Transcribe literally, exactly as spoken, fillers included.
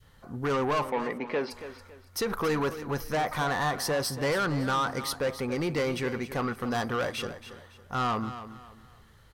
really well for me, because typically with, with that kind of access, they are not expecting any danger to be coming from that direction. Um,